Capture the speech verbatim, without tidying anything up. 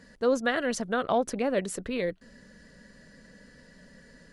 Those manners have not altogether disappeared.